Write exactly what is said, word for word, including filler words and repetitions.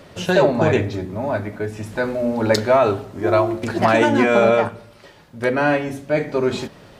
Sistemul mai rigid, nu? Adică sistemul legal era un pic mai... Venea inspectorul și